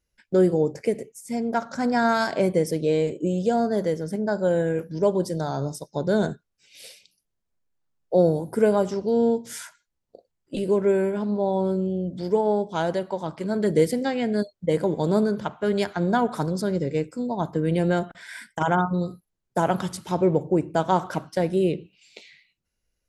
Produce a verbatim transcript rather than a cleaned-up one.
너 이거 어떻게 생각하냐에 대해서 얘 의견에 대해서 생각을 물어보지는 않았었거든. 어, 그래가지고 이거를 한번 물어봐야 될 것 같긴 한데 내 생각에는 내가 원하는 답변이 안 나올 가능성이 되게 큰 것 같아. 왜냐면 나랑 나랑 같이 밥을 먹고 있다가 갑자기